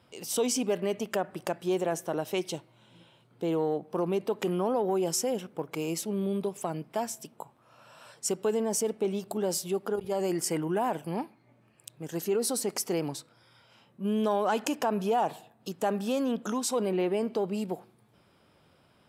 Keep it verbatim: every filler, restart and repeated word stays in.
Soy cibernética picapiedra hasta la fecha, pero prometo que no lo voy a hacer porque es un mundo fantástico. Se pueden hacer películas, yo creo, ya del celular, ¿no? Me refiero a esos extremos. No, hay que cambiar, y también incluso en el evento vivo.